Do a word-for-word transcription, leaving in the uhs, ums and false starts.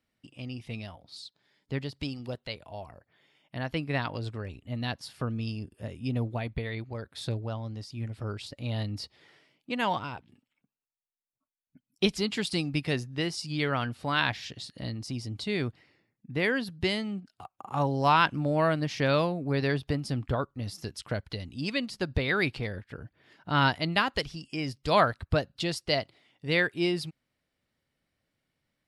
anything else. They're just being what they are. And I think that was great. And that's, for me, uh, you know, why Barry works so well in this universe. And, you know, I, it's interesting because this year on Flash and Season two, there's been a lot more on the show where there's been some darkness that's crept in, even to the Barry character. Uh, and not that he is dark, but just that there is